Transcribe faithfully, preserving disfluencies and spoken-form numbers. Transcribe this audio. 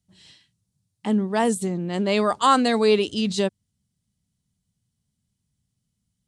and Rezin, and they were on their way to Egypt.